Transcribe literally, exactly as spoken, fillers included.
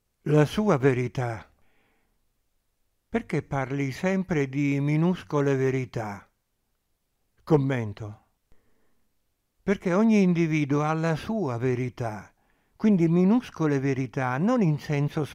la sua verità. Perché parli sempre di minuscole verità? Commento. Perché ogni individuo ha la sua verità, quindi minuscole verità non in senso